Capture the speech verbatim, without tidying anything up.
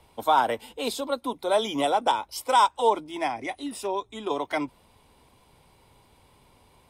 fare, e soprattutto la linea la dà straordinaria il, so, il loro cantante.